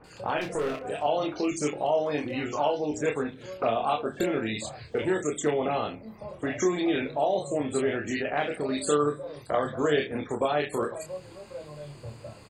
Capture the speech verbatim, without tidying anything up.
I'm for all-inclusive, all-in, to use all those different uh, opportunities, but here's what's going on. We truly need all forms of energy to adequately serve our grid and provide for